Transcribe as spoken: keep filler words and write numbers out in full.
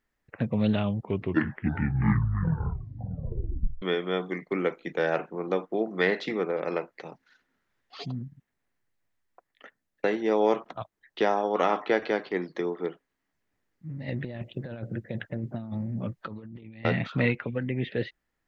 को मिला हमको तो ठीक ही ठीक। मैं मैं बिल्कुल लकी था यार, मतलब वो मैच ही बड़ा अलग था। हम्म, सही है। और अब क्या, और आप क्या क्या खेलते हो फिर? मैं भी आपकी तरह क्रिकेट खेलता हूँ और कबड्डी में, अच्छा। मेरी कबड्डी भी